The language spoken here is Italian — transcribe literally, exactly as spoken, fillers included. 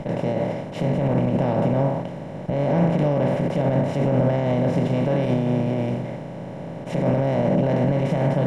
perché ce ne siamo limitati, no? E anche loro effettivamente, secondo me, i nostri genitori, secondo me, ne risentono